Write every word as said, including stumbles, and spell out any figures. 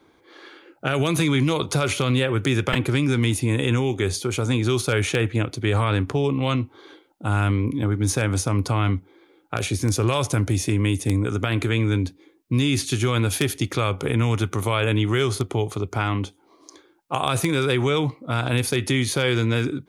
Uh, one thing we've not touched on yet would be the Bank of England meeting in, in August, which I think is also shaping up to be a highly important one. Um, you know, we've been saying for some time, actually since the last M P C meeting, that the Bank of England needs to join the fifty club in order to provide any real support for the pound. I think that they will, uh, and if they do so, then